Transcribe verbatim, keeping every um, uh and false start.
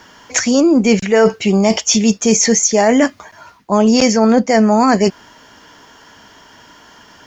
Catherine développe une activité sociale en liaison notamment avec